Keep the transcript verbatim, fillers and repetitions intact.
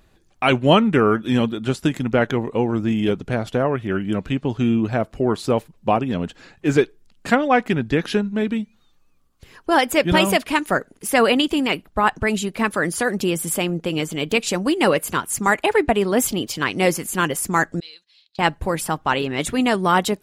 I wonder, you know, just thinking back over, over the uh, the past hour here, you know, people who have poor self-body image, is it kind of like an addiction, maybe? Well, it's a you place know? of comfort. So anything that brought, brings you comfort and certainty is the same thing as an addiction. We know it's not smart. Everybody listening tonight knows it's not a smart move to have poor self-body image. We know logically